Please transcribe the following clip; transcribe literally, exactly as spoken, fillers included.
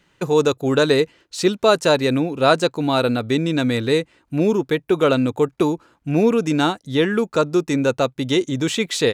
ಹೋದ ಕೂಡಲೇ ಶಿಲ್ಪಾಚಾರ್ಯನು ರಾಜಕುಮಾರನ ಬೆನ್ನಿನ ಮೇಲೆ ಮೂರು ಪೆಟ್ಟುಗಳನ್ನು ಕೊಟ್ಟು ಮೂರು ದಿನ ಎಳ್ಳು ಕದ್ದು ತಿಂದ ತಪ್ಪಿಗೆ ಇದು ಶಿಕ್ಷೆ